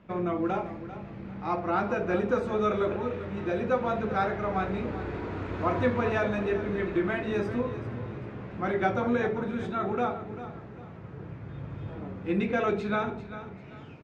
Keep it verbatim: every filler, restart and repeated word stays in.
ఉన్నా కూడా ఆ ప్రాంత దళిత సోదరులకు ఈ దళిత బంధు కార్యక్రమాన్ని వర్తింపజేయాలని చెప్పి మేము డిమాండ్ చేస్తూ మరి గతంలో ఎప్పుడు చూసినా కూడా ఎన్నికలు వచ్చినా